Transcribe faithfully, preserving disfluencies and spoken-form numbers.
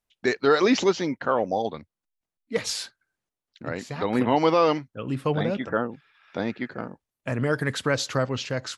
they, they're at least listening to Karl Malden. Yes. Right. Exactly. Don't leave home without them. Don't leave home Thank without you, them. Karl. Thank you, Karl. And American Express traveler's checks